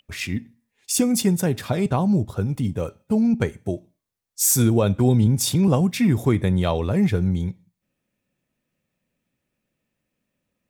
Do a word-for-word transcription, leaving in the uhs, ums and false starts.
时，镶嵌在柴达木盆地的东北部，四万多名勤劳智慧的鸟兰人民